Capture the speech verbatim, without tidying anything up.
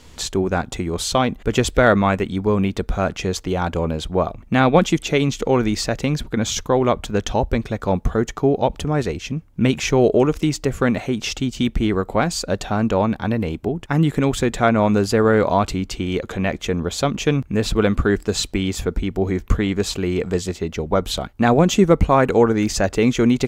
install that to your site, but just bear in mind that you will need to purchase the add-on as well. Now, once you've changed all of these settings, we're going to scroll up to the top and click on Protocol Optimization. Make sure all of these different H T T P requests are turned on and enabled, and you can also turn on the zero R T T connection resumption. This will improve the speeds for people who've previously visited your website. Now, once you've applied all of these settings, you'll need to